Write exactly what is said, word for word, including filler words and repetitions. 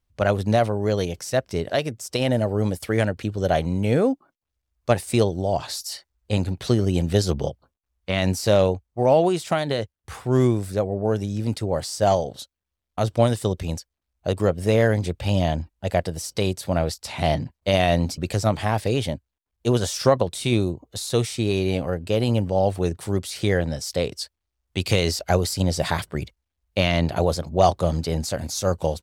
but I was never really accepted. I could stand in a room with three hundred people that I knew, but feel lost and completely invisible. And so we're always trying to prove that we're worthy even to ourselves. I was born in the Philippines. I grew up there in Japan. I got to the States when I was ten. And because I'm half Asian, it was a struggle too, associating or getting involved with groups here in the States because I was seen as a half-breed and I wasn't welcomed in certain circles.